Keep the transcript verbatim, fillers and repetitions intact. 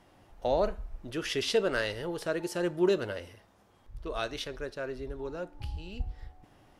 और जो शिष्य बनाए हैं वो सारे के सारे बूढ़े बनाए हैं। तो आदि शंकराचार्य जी ने बोला कि